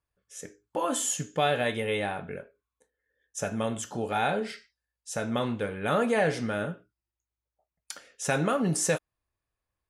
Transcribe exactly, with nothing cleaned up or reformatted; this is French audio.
c'est pas super agréable. Ça demande du courage, ça demande de l'engagement, ça demande une certaine